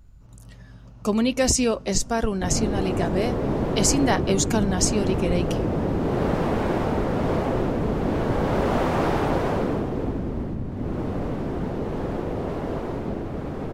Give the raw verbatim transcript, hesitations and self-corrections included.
Komunikazio esparru nazionalik gabe ezin da euskal naziorik eraiki.